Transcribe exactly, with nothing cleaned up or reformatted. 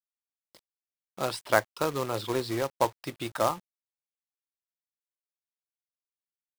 Es tracta d'una església poc típica.